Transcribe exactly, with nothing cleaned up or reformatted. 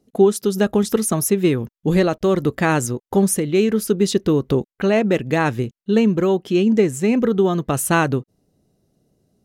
Custos da construção civil. O relator do caso, conselheiro substituto Kleber Gave, lembrou que em dezembro do ano passado,